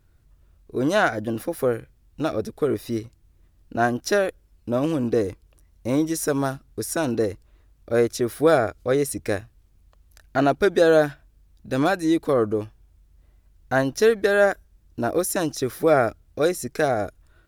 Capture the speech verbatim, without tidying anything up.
Onyaa adwen fofor na ɔde kɔr fie. Na nkyɛr na ohun dɛ enyigyesɛm a osian dɛ ɔyɛ kyerɛwfua a ɔyɛ sika. Anapa biara, dɛm ade yi kɔr do. Ankyɛr biara na osian kyerɛwfua a ɔyɛ sika a